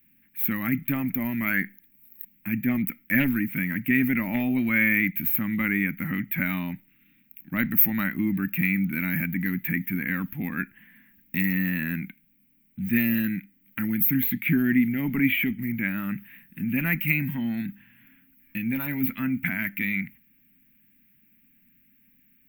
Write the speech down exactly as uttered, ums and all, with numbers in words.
So I dumped all my, I dumped everything. I gave it all away to somebody at the hotel right before my Uber came that I had to go take to the airport. And then I went through security. Nobody shook me down. And then I came home, and then I was unpacking.